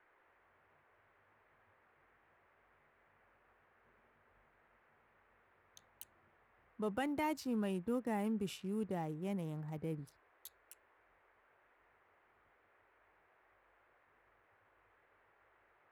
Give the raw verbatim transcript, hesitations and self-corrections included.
Babban daji mai dogayen bishiyu da yanayin hadari.